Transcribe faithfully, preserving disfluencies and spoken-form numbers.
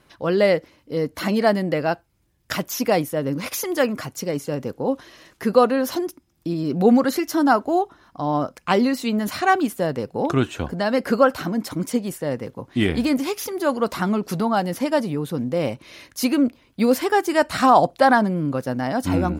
원래 당이라는 데가 가치가 있어야 되고 핵심적인 가치가 있어야 되고 그거를 선 이 몸으로 실천하고 어 알릴 수 있는 사람이 있어야 되고 그렇죠. 그다음에 그걸 담은 정책이 있어야 되고 예. 이게 이제 핵심적으로 당을 구동하는 세 가지 요소인데 지금 요 세 가지가 다 없다라는 거잖아요. 자유한국당